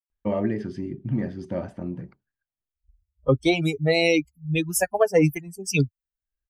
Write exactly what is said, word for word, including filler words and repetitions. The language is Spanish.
Probable, eso sí, me asusta bastante. Ok, me, me, me gusta como esa diferenciación.